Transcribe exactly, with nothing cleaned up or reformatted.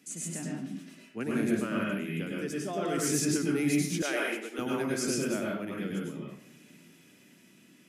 system. When it goes bad, you go, this diary system needs to change, but no one ever says that when it goes well.